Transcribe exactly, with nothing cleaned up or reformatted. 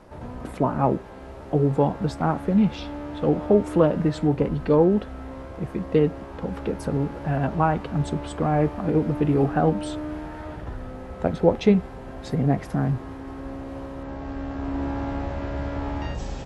flat out over the start finish. So hopefully this will get you gold. If it did, don't forget to uh, like and subscribe. I hope the video helps. Thanks for watching. See you next time.